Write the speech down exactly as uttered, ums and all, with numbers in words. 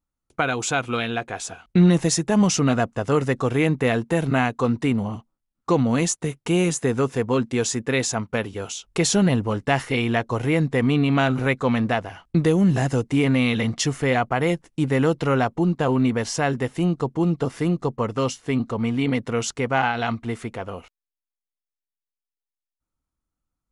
para usarlo en la casa. Necesitamos un adaptador de corriente alterna a continuo, como este, que es de doce voltios y tres amperios, que son el voltaje y la corriente mínima recomendada. De un lado tiene el enchufe a pared y del otro la punta universal de cinco punto cinco por dos punto cinco milímetros que va al amplificador.